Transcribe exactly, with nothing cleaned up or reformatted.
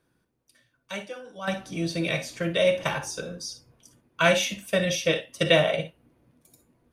I don't like using extra day passes. I should finish it today.